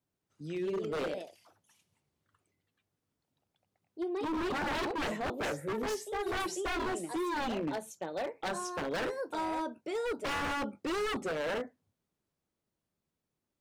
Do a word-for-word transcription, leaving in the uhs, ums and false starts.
You with. You might not help us. Who's the scene? A speller? A speller? A builder. A builder.